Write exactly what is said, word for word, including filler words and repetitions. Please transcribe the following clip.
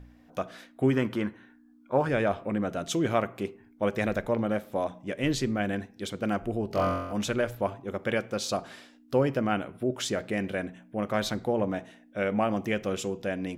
Mutta kuitenkin ohjaaja on nimeltään Tsui Harkki, valittiin häneltä kolme leffaa, ja ensimmäinen, jos me tänään puhutaan, on se leffa, joka periaatteessa toi tämän Wuxia-genren vuonna kahdeksankymmentäkolme maailman tietoisuuteen niin